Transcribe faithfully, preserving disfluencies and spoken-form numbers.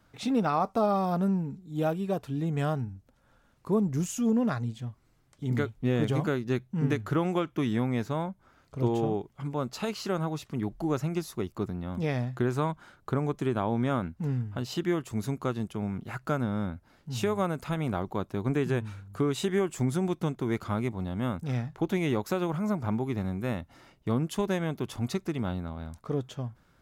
백신이 나왔다는 이야기가 들리면 그건 뉴스는 아니죠. 이미. 그러니까, 예, 그죠? 그러니까 이제 근데 음. 그런 걸 또 이용해서 그렇죠. 또 한번 차익 실현하고 싶은 욕구가 생길 수가 있거든요. 예. 그래서 그런 것들이 나오면 음. 한 십이월 중순까지는 좀 약간은 음. 쉬어가는 타이밍이 나올 것 같아요. 근데 이제 음. 그 십이월 중순부터는 또 왜 강하게 보냐면 예. 보통 이게 역사적으로 항상 반복이 되는데 연초 되면 또 정책들이 많이 나와요. 그렇죠.